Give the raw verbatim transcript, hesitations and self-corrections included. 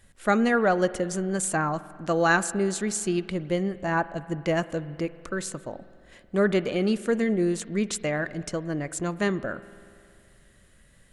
From their relatives in the South, the last news received had been that of the death of Dick Percival, nor did any further news reach there until the next November.